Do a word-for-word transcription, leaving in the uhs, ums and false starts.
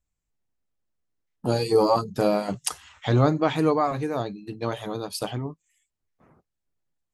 ايوه آه، انت حلوان بقى حلوه بقى على كده، جامعة حلوان نفسها حلوه.